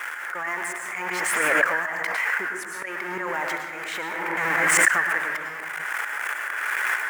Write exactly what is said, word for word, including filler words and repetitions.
Glanced anxiously at Colette, who displayed no agitation and was comforted.